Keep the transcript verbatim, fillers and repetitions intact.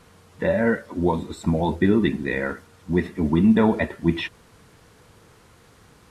There was a small building there, with a window at which